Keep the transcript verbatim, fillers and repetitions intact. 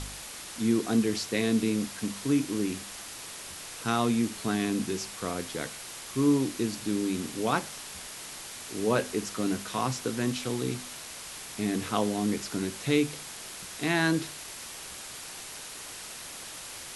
you understanding completely how you plan this project, who is doing what, what it's going to cost eventually, and how long it's going to take, and